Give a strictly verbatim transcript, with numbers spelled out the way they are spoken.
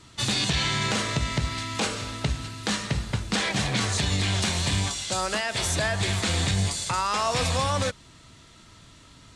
Don't ever said before, I was wondering.